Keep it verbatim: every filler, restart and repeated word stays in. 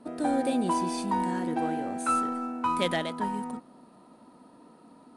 と腕に自信があるご様子。手だれということ。